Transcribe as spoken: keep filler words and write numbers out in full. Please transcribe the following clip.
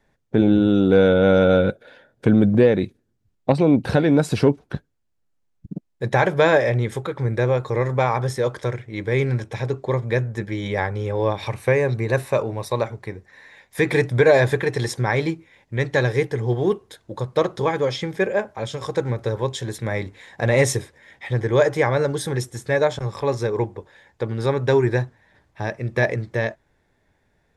في ال في المداري اصلا تخلي الناس تشك. انت عارف بقى، يعني فكك من ده بقى، قرار بقى عبثي اكتر يبين ان اتحاد الكوره بجد بي يعني هو حرفيا بيلفق ومصالح وكده. فكره برقه فكره الاسماعيلي، ان انت لغيت الهبوط وكترت واحد وعشرين فرقه علشان خاطر ما تهبطش الاسماعيلي. انا اسف، احنا دلوقتي عملنا موسم الاستثناء ده عشان نخلص زي اوروبا. طب نظام الدوري ده، ها انت انت